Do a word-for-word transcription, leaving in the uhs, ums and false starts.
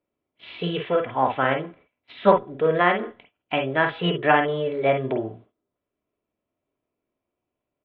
seafood hor fun, sop dulan, and nasi briyani lembu.